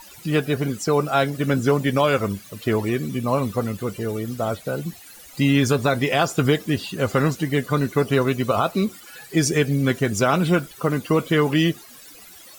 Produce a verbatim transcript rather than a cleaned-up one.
die Definition, Eigendimension die neueren Theorien, die neueren Konjunkturtheorien darstellen. Die sozusagen die erste wirklich äh, vernünftige Konjunkturtheorie, die wir hatten, ist eben eine keynesianische Konjunkturtheorie,